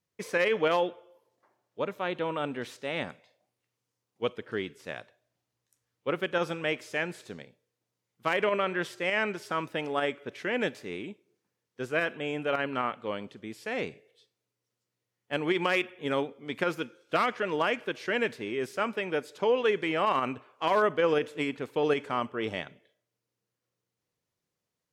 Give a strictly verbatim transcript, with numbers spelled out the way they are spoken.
You say, well, what if I don't understand what the creed said? What if it doesn't make sense to me? If I don't understand something like the Trinity, does that mean that I'm not going to be saved? And we might, you know, because the doctrine like the Trinity is something that's totally beyond our ability to fully comprehend.